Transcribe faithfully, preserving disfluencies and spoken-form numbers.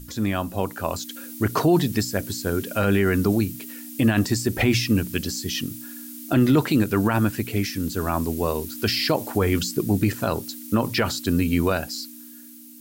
in the Arm podcast recorded this episode earlier in the week in anticipation of the decision and looking at the ramifications around the world, the shockwaves that will be felt, not just in the U S.